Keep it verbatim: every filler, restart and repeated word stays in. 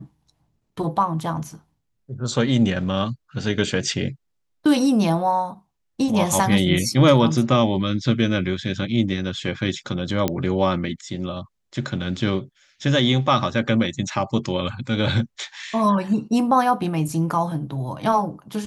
多棒这样子。你是说一年吗？还是一个学期？对，一年哦，一哇，年三个学好便宜！因为我知期这样子。道我们这边的留学生一年的学费可能就要五六万美金了，就可能就现在英镑好像跟美金差不多了。这个，哦，英英镑要比美金高很多，要就是